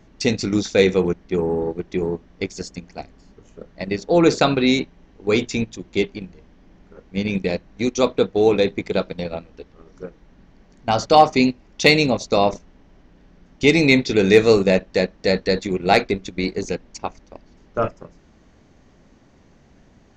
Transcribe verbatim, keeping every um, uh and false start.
tend to lose favor with your with your existing clients. Sure. And there's always somebody waiting to get in there. Correct. Meaning that you drop the ball, they pick it up and they run with it. Okay. Now staffing, training of staff, getting them to the level that, that, that, that you would like them to be is a tough task. Tough task.